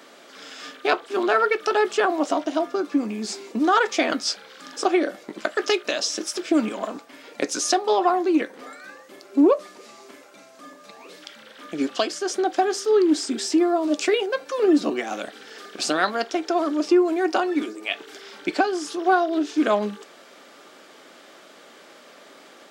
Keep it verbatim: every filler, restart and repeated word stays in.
Yep, you'll never get to that gem without the help of the Punies. Not a chance. So here, you better take this. It's the Puny Orb. It's a symbol of our leader. Whoop. If you place this in the pedestal you, you see around the tree, the Punies will gather. Just remember to take the orb with you when you're done using it. Because, well, if you don't